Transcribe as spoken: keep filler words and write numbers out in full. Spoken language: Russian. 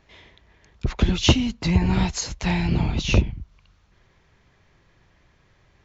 включить двенадцатая ночь